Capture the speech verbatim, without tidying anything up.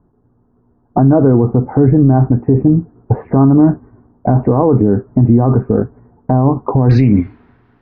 Another was the Persian mathematician, astronomer, astrologer, and geographer Al-Khwarizmi.